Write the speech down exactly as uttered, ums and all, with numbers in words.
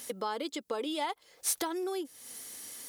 बारे च पढ़ियै सटन्न होई।